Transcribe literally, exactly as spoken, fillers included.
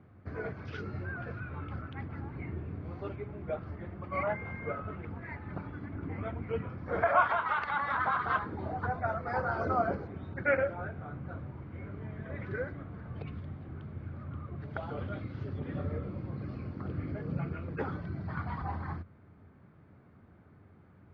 Motor ki munggah mungkin beneran enggak seni. Mulai mundur. Kamera ono ya.